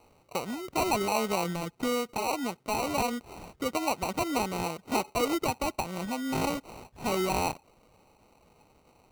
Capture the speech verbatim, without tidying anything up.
cũng khá là lâu rồi mà chưa có một cái um, chưa có một bạn khách mời nào hợp ý cho các bạn ngày hôm nay. Thì uh,